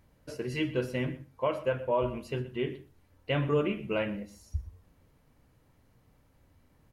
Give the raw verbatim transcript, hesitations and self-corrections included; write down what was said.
received the same curse that Paul himself did, temporary blindness.